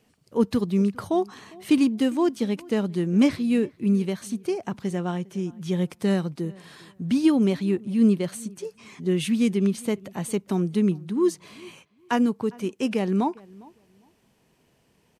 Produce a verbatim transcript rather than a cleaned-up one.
Autour du micro, Philippe Deveau, directeur de Mérieux Université, après avoir été directeur de Bio-Mérieux University de juillet deux mille sept à septembre deux mille douze. À nos côtés également,